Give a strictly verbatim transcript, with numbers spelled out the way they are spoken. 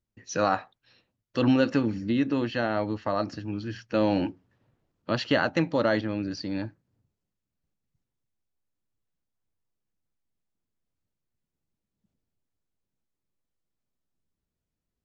sei lá, todo mundo deve ter ouvido ou já ouviu falar dessas músicas que estão, eu acho que atemporais, né, vamos dizer assim, né?